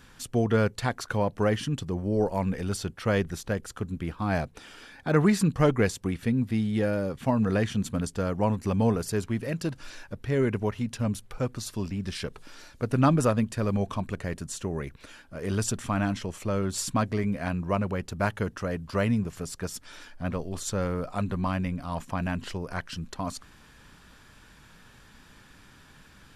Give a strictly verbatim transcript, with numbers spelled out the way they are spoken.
Border tax cooperation to the war on illicit trade, the stakes couldn't be higher. At a recent progress briefing, the uh, Foreign Relations Minister, Ronald Lamola, says we've entered a period of what he terms purposeful leadership. But the numbers, I think, tell a more complicated story. Uh, illicit financial flows, smuggling and runaway tobacco trade draining the fiscus and are also undermining our financial action task.